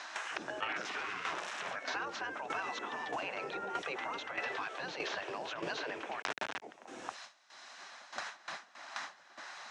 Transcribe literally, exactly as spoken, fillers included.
South Central Bell School waiting. You won't be frustrated by busy signals or miss an important...